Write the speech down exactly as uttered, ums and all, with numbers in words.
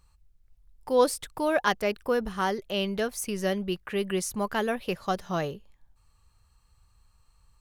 ক'ষ্টকোৰ আটাইতকৈ ভাল end of season বিক্ৰী গ্ৰীষ্মকালৰ শেষত হয়।